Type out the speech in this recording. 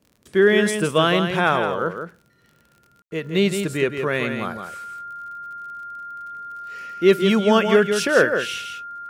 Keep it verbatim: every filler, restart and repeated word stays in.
experience divine power, it needs to be a praying life. If you want your church